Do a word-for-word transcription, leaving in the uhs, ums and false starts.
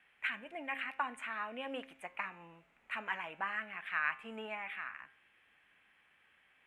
ถามนิดนึงนะคะตอนเช้าเนี่ยมีกิจกรรมทำอะไรบ้างอะคะที่เนี่ยค่ะ